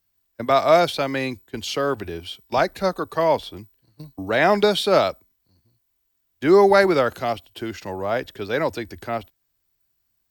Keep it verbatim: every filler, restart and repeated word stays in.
and by us, I mean conservatives, like Tucker Carlson, mm-hmm. round us up, mm-hmm. do away with our constitutional rights because they don't think the Constitution